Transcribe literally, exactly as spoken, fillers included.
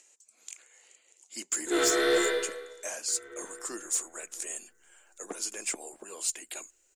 He previously worked as a recruiter for Redfin, a residential real estate company.